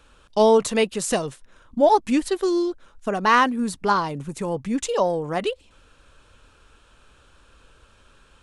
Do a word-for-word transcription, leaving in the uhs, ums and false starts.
All to make yourself more beautiful for a man who's blind with your beauty already?